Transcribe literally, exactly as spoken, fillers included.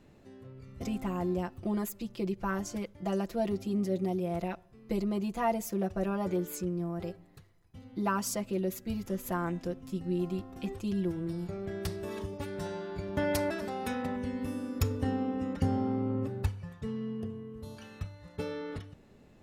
Ritaglia uno spicchio di pace dalla tua routine giornaliera per meditare sulla parola del Signore. Lascia che lo Spirito Santo ti guidi e ti illumini.